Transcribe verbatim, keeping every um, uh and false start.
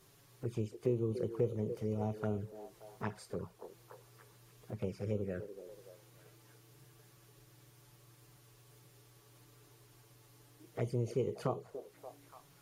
which is Google's equivalent to the iPhone App Store. Okay, so here we go. As you can see at the top,